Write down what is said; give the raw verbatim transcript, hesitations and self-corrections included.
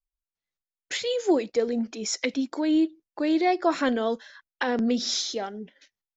Prif fwyd y lindys ydy gweiriau gwahanol a meillion.